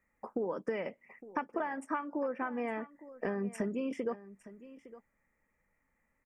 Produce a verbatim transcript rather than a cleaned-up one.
库，对，它突然仓库上面，嗯，曾经是个，嗯，曾经是个。